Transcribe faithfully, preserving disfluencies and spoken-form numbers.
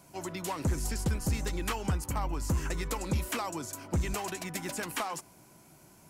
Already won consistency, then you know man's powers. And you don't need flowers when you know that you did your ten thousand.